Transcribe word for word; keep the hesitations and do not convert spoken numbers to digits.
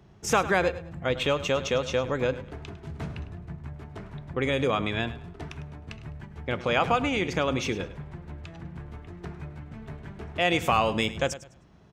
Stop, grab it. All right, chill, chill, chill, chill. We're good. What are you gonna do on me, man? You gonna play up on me, or you're just gonna let me shoot it? And he followed me. That's